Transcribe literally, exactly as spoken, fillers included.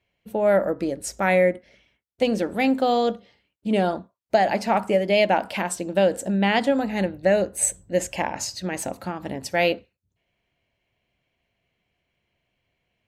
for or be inspired. Things are wrinkled, you know, but I talked the other day about casting votes. Imagine what kind of votes this cast to my self-confidence, right?